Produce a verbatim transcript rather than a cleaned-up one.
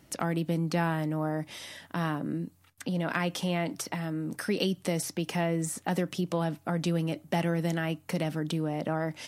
it's already been done, or, um, you know, I can't um, create this because other people have, are doing it better than I could ever do it. Or